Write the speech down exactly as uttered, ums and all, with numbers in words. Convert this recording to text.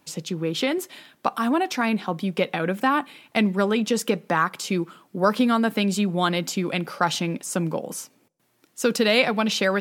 situations, but I want to try and help you get out of that and really just get back to working on the things you wanted to and crushing some goals. So today I want to share with